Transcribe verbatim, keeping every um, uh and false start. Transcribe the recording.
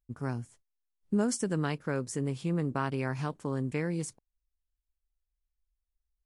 Growth. Most of the microbes in the human body are helpful in various